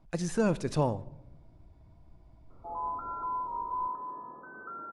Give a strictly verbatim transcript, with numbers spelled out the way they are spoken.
I deserved it all.